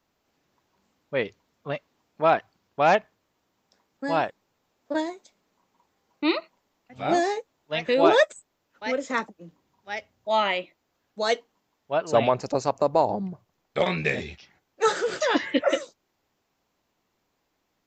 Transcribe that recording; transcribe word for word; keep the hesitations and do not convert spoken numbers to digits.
Wait, wait, what? What? What? What? Hmm? What? Link what? What? What is happening? What? Why? What? What? Someone set us up the bomb. Donde?